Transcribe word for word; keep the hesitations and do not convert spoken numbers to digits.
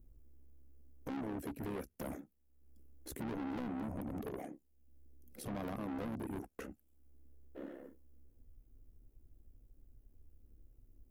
Om hon fick veta, skulle hon lämna honom då, som alla andra hade gjort.